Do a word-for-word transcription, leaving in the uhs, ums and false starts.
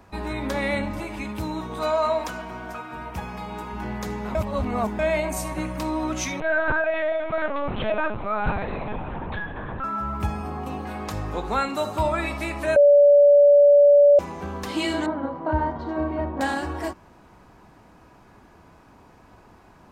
Dimentichi tutto, non pensi di cucinare ma non ce la fai, o quando poi ti te... Io non lo faccio, riattacca.